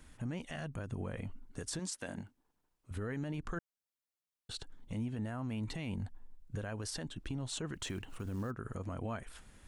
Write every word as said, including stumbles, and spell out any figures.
I may add, by the way, that since then, very many persons and even now maintain that I was sent to penal servitude for the murder of my wife.